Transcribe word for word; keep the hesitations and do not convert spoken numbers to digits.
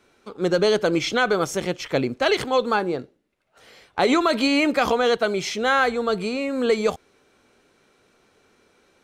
מדברת המשנה במסכת שקלים. תהליך מאוד מעניין. היו מגיעים, כך אומרת המשנה, היו מגיעים ליוחנן.